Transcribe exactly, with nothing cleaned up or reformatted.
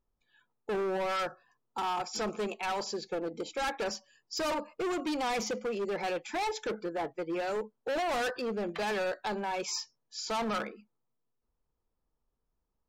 or uh, something else is going to distract us. So it would be nice if we either had a transcript of that video or, even better, a nice summary.